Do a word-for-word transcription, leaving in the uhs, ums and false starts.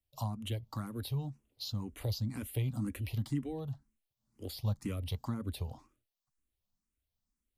object grabber tool. So pressing F eight on the computer keyboard will select the object grabber tool.